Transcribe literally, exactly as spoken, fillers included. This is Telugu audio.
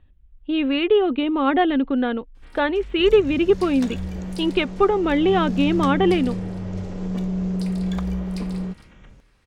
ఈ వీడియో గేమ్ ఆడాలనుకున్నాను, కానీ సీడీ విరిగిపోయింది. ఇంకెప్పుడు మళ్ళీ ఆ గేమ్ ఆడలేను.